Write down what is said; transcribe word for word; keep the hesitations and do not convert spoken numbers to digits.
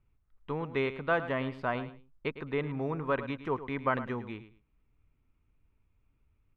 ਤੂੰ ਦੇਖਦਾ ਜਾਈਂ ਸਾਈਂ, ਇੱਕ ਦਿਨ ਮੂਨ ਵਰਗੀ ਝੋਟੀ ਬਣ ਜੂੰਗੀ.